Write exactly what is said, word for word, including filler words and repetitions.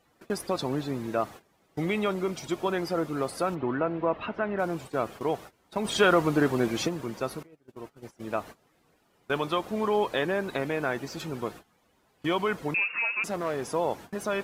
캐스터 정의진입니다. 국민연금 주주권 행사를 둘러싼 논란과 파장이라는 주제 앞으로 청취자 여러분들이 보내주신 문자 소개해드리도록 하겠습니다. 네, 먼저 콩으로 엔엔엠엔 아이디 쓰시는 분. 기업을 본 산화해서 회사의